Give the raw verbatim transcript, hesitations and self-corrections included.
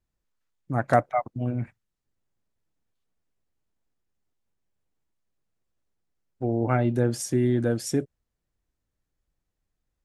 Na Catalunha. Porra, aí deve ser, deve ser.